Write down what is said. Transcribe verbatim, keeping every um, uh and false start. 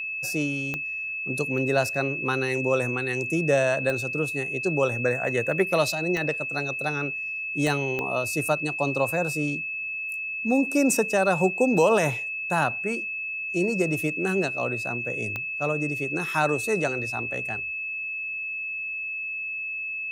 untuk menjelaskan mana yang boleh, mana yang tidak, dan seterusnya. Itu boleh-boleh aja. Tapi kalau seandainya ada keterangan-keterangan yang uh, sifatnya kontroversi, mungkin secara hukum boleh, tapi ini jadi fitnah nggak kalau disampaikan? Kalau jadi fitnah harusnya jangan disampaikan.